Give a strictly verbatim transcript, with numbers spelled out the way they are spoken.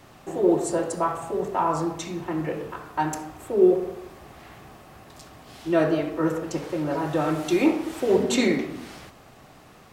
four, so it's about four thousand two hundred. Um, four, you know, the arithmetic thing that I don't do, four two.